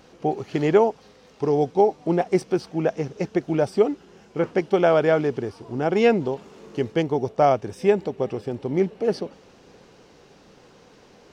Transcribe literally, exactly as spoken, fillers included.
generó, provocó una especula, especulación respecto a la variable de precio. Un arriendo que en Penco costaba trescientos, cuatrocientos mil pesos,